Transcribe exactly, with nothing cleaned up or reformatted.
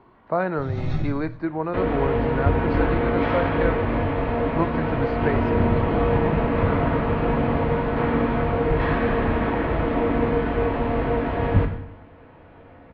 Finally, he lifted one of the boards and after setting it aside carefully, looked into the space it occupied.